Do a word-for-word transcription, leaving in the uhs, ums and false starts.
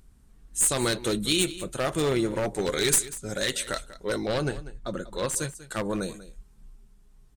Саме тоді потрапив у Європу рис, гречка, лимони, абрикоси, кавуни.